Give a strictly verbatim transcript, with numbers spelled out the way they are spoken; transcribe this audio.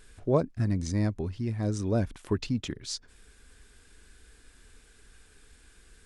What an example he has left for teachers.